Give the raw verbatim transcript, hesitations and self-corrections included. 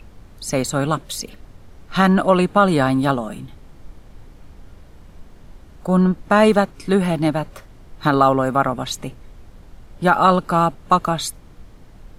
seisoi lapsi. Hän oli paljain jaloin. Kun päivät lyhenevät, hän lauloi varovasti, ja alkaa pakastaa.